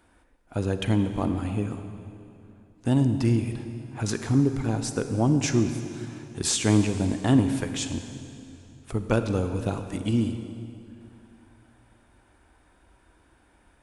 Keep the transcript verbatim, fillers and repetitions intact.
as I turned upon my heel. Then indeed has it come to pass that one truth is stranger than any fiction, for Bedloe without the E